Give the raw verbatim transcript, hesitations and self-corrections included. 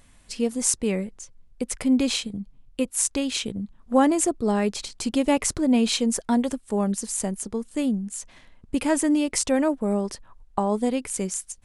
of the spirit, its condition, its station, one is obliged to give explanations under the forms of sensible things, because in the external world all that exists